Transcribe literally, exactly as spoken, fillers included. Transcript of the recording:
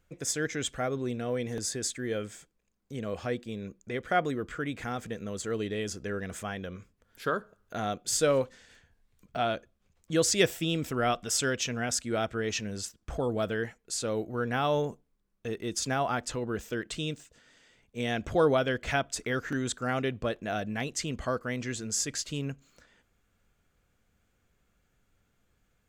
The searchers, probably knowing his history of, you know, hiking, they probably were pretty confident in those early days that they were going to find him. Sure. Uh, so uh, you'll see a theme throughout the search and rescue operation is poor weather. So we're now, it's now October thirteenth, and poor weather kept air crews grounded, but uh, nineteen park rangers and sixteen